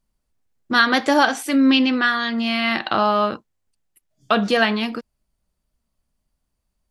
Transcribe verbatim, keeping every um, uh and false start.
Máme toho asi minimálně uh, odděleně, jako